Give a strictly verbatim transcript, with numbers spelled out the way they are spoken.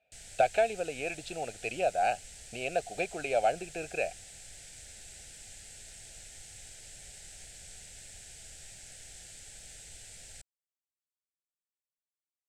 தக்காளி விலை ஏறிடுச்சுன்னு உனக்கு தெரியாதா? நீ என்ன குகைக்குள்ளையா வாழ்ந்துகிட்டு இருக்கிற?